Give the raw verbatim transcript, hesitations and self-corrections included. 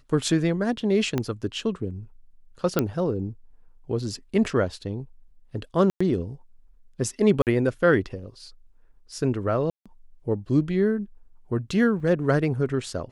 For to the imaginations of the children, Cousin Helen was as interesting and unreal as anybody in the fairy tales, Cinderella, or Bluebeard, or dear Red Riding Hood herself.